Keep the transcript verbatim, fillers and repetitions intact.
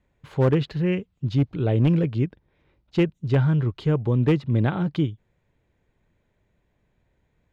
Forest ᱨᱮ ᱡᱤᱯ lining ᱞᱟᱹᱜᱤᱫ ᱪᱮᱫ ᱡᱟᱦᱟᱱ ᱨᱩᱠᱷᱤᱭᱟᱹ ᱵᱚᱱᱫᱮᱡ ᱢᱮᱱᱟᱜᱼᱟ ᱠᱤ ?